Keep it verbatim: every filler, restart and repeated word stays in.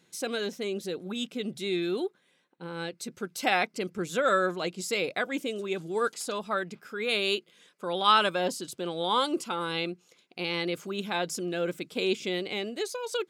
some of the things that we can do uh, to protect and preserve, like you say, everything we have worked so hard to create. For a lot of us, it's been a long time. And if we had some notification, and this also